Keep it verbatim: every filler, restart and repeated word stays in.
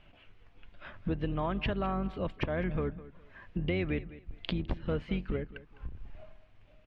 With the nonchalance of childhood, David keeps her secret.